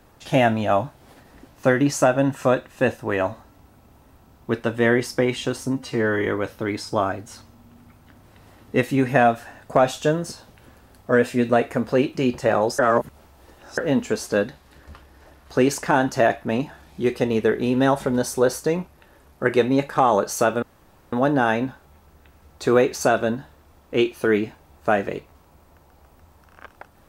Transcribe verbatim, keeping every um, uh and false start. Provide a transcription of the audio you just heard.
Cameo thirty-seven foot fifth wheel with the very spacious interior with three slides. If you have questions or if you'd like complete details or are interested, please contact me. You can either email from this listing or give me a call at seven one nine, two eight seven, eight three five eight.